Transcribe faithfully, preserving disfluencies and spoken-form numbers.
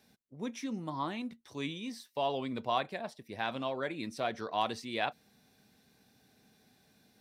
Would you mind, please, following the podcast if you haven't already inside your Odyssey app?